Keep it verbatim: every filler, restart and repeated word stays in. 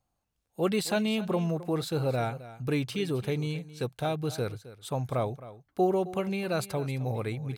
ओडिशानि ब्रह्मपुर सोहोरआ ब्रैथि जौथाइनि जोबथा बोसोर समफ्राव पौरवफोरनि राजथावनि महरै मिथिजायोमोन।